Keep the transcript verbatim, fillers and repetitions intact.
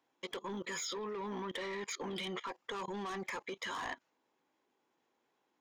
Erweiterung des Solow-Modells um den Faktor Humankapital.